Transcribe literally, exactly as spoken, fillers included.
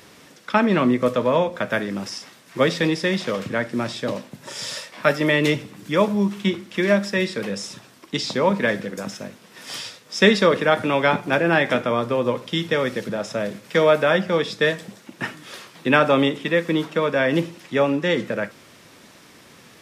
神の御言葉を語ります。ご一緒に聖書を開きましょう。はじめにヨブ記旧約聖書です。一章を開いてください。聖書を開くのが慣れない方はどうぞ聞いておいてください。今日は代表して稲富秀邦兄弟に読んでいただき